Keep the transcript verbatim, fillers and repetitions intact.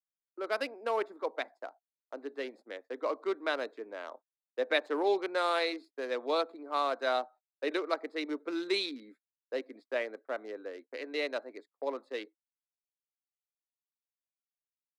look, I think Norwich have got better under Dean Smith. They've got a good manager now. They're better organised. They're working harder. They look like a team who believe they can stay in the Premier League. But in the end, I think it's quality